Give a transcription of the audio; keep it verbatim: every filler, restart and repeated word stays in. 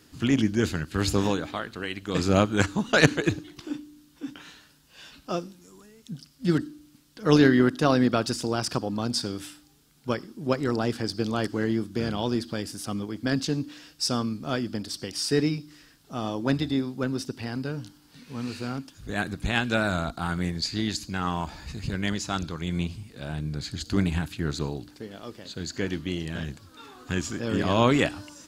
completely different. First of all, your heart rate goes up. um, you were earlier. You were telling me about just the last couple months of what what your life has been like, where you've been, all these places. Some that we've mentioned. Some uh, you've been to Space City. Uh, when did you? When was the Panda? When was that? Yeah, the Panda. I mean, she's now. Her name is Santorini, and she's two and a half years old. Yeah, okay. So it's going to be. Uh, it's, yeah, oh yeah.